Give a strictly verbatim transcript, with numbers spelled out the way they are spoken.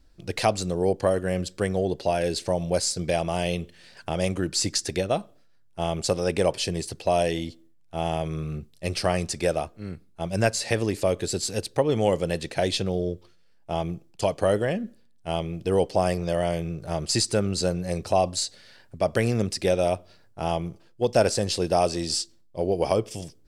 the Cubs and the Raw programs bring all the players from Western Balmain um, and Group six together um, so that they get opportunities to play um, and train together. Mm. Um, and that's heavily focused. It's it's probably more of an educational um, type program. Um, they're all playing their own um, systems and, and clubs, but bringing them together, um, what that essentially does is, or what we're hopeful